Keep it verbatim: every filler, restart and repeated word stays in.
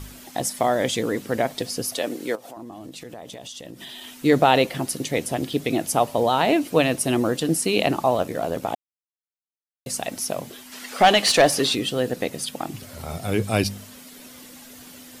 as far as your reproductive system, your hormones, your digestion. Your body concentrates on keeping itself alive when it's an emergency, and all of your other body sides. So chronic stress is usually the biggest one. Uh, I, I